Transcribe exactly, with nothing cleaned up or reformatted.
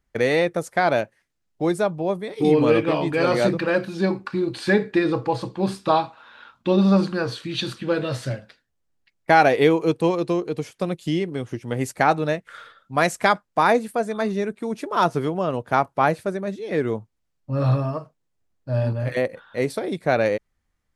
Secretas, cara, coisa boa vem aí, Pô, mano. Eu legal. acredito, tá Guerras ligado? Secretas eu tenho certeza, posso apostar todas as minhas fichas que vai dar certo. Cara, eu, eu tô, eu tô, eu tô chutando aqui, meu chute meio arriscado, né? Mas capaz de fazer mais dinheiro que o Ultimato, viu, mano? Capaz de fazer mais dinheiro. Aham, é, né? É, é isso aí, cara.